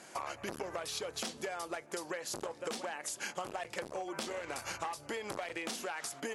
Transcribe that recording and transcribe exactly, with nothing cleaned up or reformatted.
before I shut you down like the rest of the wax. Unlike an old burner, I've been writing tracks, been